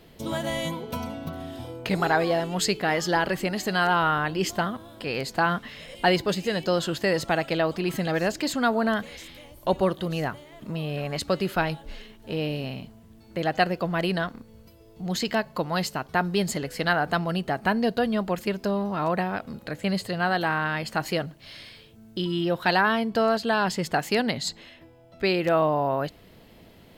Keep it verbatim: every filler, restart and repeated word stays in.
Qué maravilla de música. Es la recién estrenada lista que está a disposición de todos ustedes para que la utilicen. La verdad es que es una buena oportunidad. En Spotify eh, de la tarde con Marina, música como esta, tan bien seleccionada, tan bonita, tan de otoño, por cierto, ahora recién estrenada la estación. Y ojalá en todas las estaciones, pero